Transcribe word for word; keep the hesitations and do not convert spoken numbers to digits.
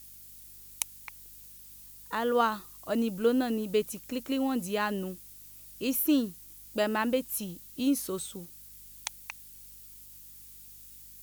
Alwa oniblonani beti klikli wondi anu. Isi kpema beti insosu.